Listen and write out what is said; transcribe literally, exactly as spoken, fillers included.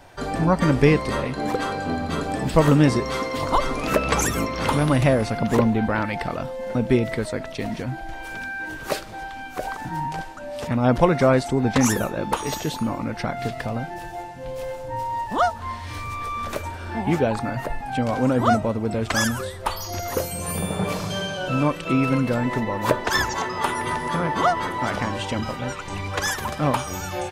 I'm rocking a beard today. The problem is, it. Well, my hair is like a blondie brownie colour. My beard goes like ginger. And I apologise to all the gingers out there, but it's just not an attractive colour. You guys know. Do you know what? We're not even going to bother with those diamonds. Not even going to bother. Alright, I can't just jump up there. Oh.